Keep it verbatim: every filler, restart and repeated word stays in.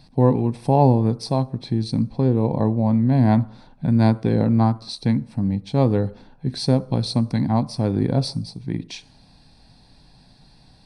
For it would follow that Socrates and Plato are one man, and that they are not distinct from each other, except by something outside the essence of each.